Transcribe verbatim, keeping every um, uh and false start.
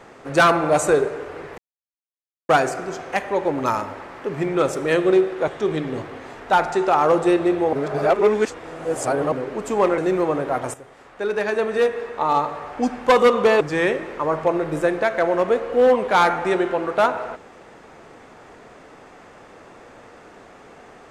জাম গাছের প্রাইস কিন্তু একরকম না, একটু ভিন্ন আছে, মেহগনি একটু ভিন্ন, তার চেয়ে তো আরও যে নিম্ন উঁচু মানের নিম্নমানের কাঠ আছে। তাহলে দেখা যাবে যে উৎপাদন ব্যয়, যে আমার পণ্যের ডিজাইনটা কেমন হবে, কোন কাঠ দিয়ে আমি পণ্যটা